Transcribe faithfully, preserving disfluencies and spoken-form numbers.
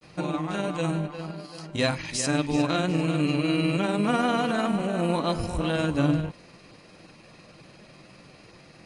يحسب أن ماله أخلده